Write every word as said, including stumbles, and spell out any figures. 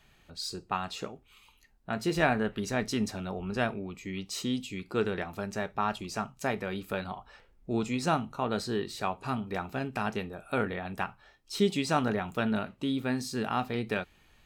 十八球。那接下来的比赛进程呢，我们在五局、七局各得两分，在八局上再得一分齁。五局上靠的是小胖两分打点的二垒安打，七局上的两分呢，第一分是阿飞的